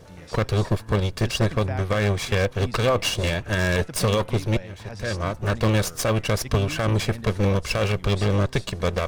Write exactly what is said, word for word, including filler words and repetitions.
ruchów politycznych odbywają się rokrocznie. Co roku zmienia się temat, natomiast cały czas poruszamy się w pewnym obszarze problematyki badawczej.